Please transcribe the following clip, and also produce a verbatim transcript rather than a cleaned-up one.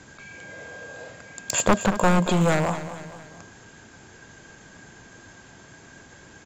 Что такое одеяло?